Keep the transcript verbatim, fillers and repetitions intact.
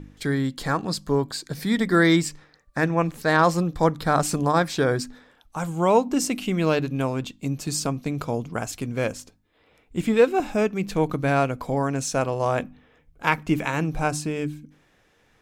countless books, a few degrees, and one thousand podcasts and live shows, I've rolled this accumulated knowledge into something called Rask Invest. If you've ever heard me talk about a core and a satellite, active and passive,